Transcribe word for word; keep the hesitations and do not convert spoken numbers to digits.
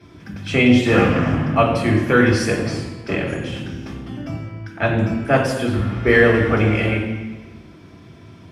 Changed him up to thirty-six damage. And that's just barely putting any